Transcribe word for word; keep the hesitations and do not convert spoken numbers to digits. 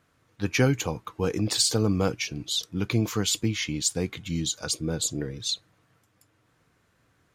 The Jotok were interstellar merchants looking for a species they could use as mercenaries.